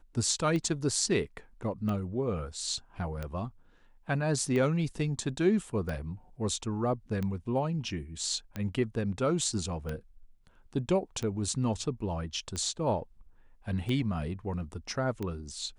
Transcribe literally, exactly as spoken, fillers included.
The state of the sick got no worse, however, and as the only thing to do for them was to rub them with lime juice and give them doses of it, the doctor was not obliged to stop, and he made one of the travellers,